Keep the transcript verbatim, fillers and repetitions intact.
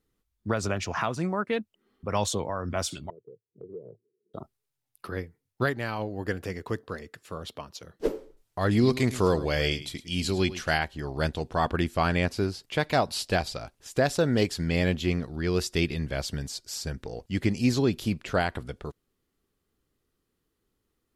residential housing market, but also our investment market as well. So. Great. Right now, we're going to take a quick break for our sponsor. Are you looking for a way to easily track your rental property finances? Check out Stessa. Stessa makes managing real estate investments simple. You can easily keep track of the performance